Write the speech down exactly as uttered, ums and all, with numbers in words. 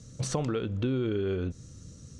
ensemble de